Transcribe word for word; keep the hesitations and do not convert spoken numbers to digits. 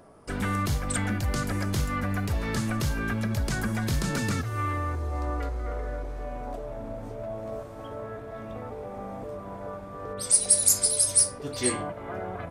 Tutayım.